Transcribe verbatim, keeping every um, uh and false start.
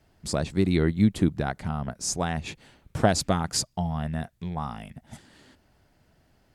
slash video or youtube.com slash pressbox online.